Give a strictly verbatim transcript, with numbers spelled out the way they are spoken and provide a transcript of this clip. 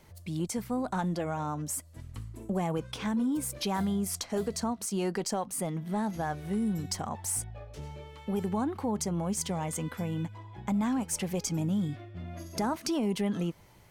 beautiful underarms. Wear with camis, jammies, toga tops, yoga tops and va-va-voom tops. With one quarter moisturizing cream and now extra vitamin E. Dove deodorant leaves